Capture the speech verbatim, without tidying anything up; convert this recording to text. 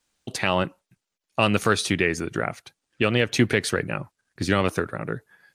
talent on the first two days of the draft. You only have two picks right now because you don't have a third rounder.